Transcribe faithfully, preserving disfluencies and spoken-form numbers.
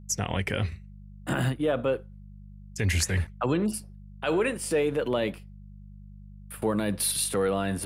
It's not like a. Uh, yeah, but it's interesting. I wouldn't. I wouldn't say that like Fortnite's storylines